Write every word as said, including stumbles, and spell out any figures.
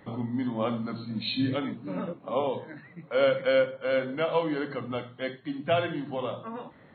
minnu an nafsi shay'an oh eh eh na aw yɛrɛ kabila kintari min fɔra